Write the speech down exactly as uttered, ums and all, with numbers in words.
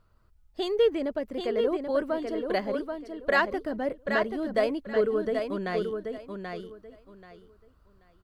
హిందీ దినపత్రికలలో పూర్వాంచల్ ప్రహరీ, ప్రాతః ఖబర్ మరియు దైనిక్ పూర్వోదయ్ ఉన్నాయి.